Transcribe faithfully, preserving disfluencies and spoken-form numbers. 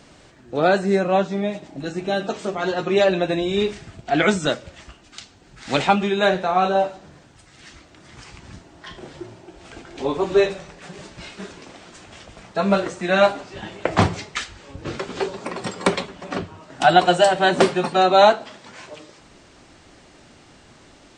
وهذه الراجمة التي كانت تقصف على الأبرياء المدنيين العزل. والحمد لله تعالى وبفضله تم الاستيلاء على قذائف هذه الدبابات